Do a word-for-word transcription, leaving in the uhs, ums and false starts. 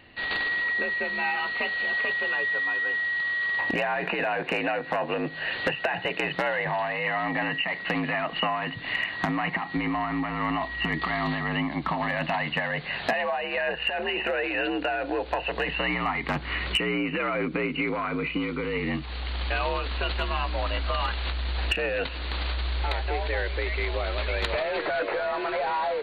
Listen, uh, I'll catch you, I'll catch you later, maybe. Yeah, okie dokie, no problem. The static is very high here. I'm going to check things outside and make up my mind whether or not to ground everything and call it a day, Jerry. Anyway, uh, seventy-threes, and uh, we'll possibly see you later. G zero B G Y, wishing you a good evening. Yeah, well, till tomorrow morning, bye. Cheers. G zero B G Y, what do you want?